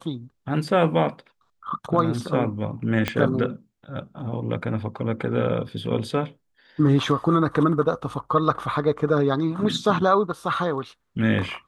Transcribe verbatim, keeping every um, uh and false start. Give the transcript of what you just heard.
فيه. هنساعد بعض. كويس هنساعد أوي. بعض. ماشي، تمام. أبدأ. أه، هقول لك أنا أفكر لك كده في سؤال سهل. ماشي، واكون انا كمان بدات افكر لك في حاجه كده، يعني مش سهله قوي بس هحاول. ماشي.